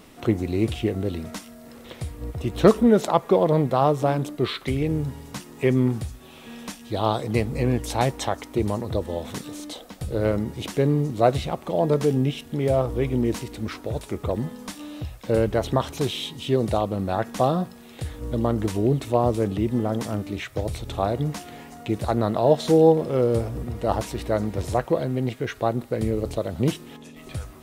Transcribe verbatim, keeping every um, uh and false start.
Privileg hier in Berlin. Die Tücken des Abgeordnetendaseins bestehen im, ja, in dem, in dem Zeittakt, dem man unterworfen ist. Ähm, ich bin, seit ich Abgeordneter bin, nicht mehr regelmäßig zum Sport gekommen. Äh, das macht sich hier und da bemerkbar. Wenn man gewohnt war, sein Leben lang eigentlich Sport zu treiben. Geht anderen auch so. Äh, da hat sich dann das Sakko ein wenig gespannt, bei mir Gott sei Dank nicht.